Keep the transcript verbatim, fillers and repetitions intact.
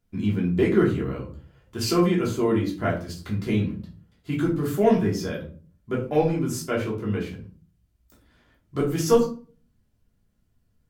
An even bigger hero, the Soviet authorities practiced containment. He could perform, they said, but only with special permission. But Vysotsky